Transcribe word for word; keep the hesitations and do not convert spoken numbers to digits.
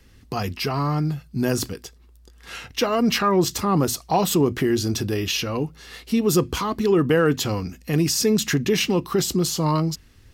by John Nesbitt. John Charles Thomas also appears in today's show. He was a popular baritone, and he sings traditional Christmas songs